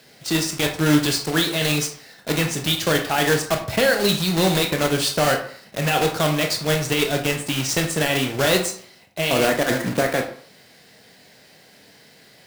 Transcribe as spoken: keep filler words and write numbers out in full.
just to get through just three innings against the Detroit Tigers. Apparently, he will make another start, and that will come next Wednesday against the Cincinnati Reds. And oh, that guy, that guy.